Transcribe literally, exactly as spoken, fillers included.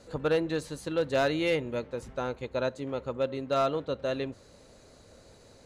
ख़बरनि जो सिलसिलो जारी है। हिन वक़्तु असीं तव्हांखे कराची में ख़बर ॾींदा हलूं त तइलीम